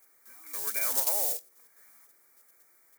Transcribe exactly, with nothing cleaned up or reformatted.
So we're down the hole.